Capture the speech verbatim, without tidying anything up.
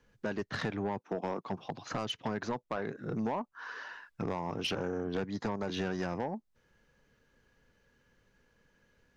d'aller très loin pour euh, comprendre ça. Je prends exemple, euh, moi, bon, j'habitais en Algérie avant.